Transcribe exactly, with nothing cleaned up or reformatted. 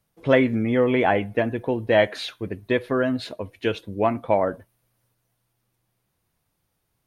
played nearly identical decks with the difference of just one card.